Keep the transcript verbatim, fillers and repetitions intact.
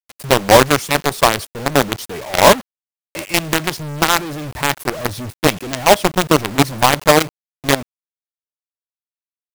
the larger sample size form in which they are, and they're just not as impactful as you think. And I also think there's a reason why, Kelly. You know,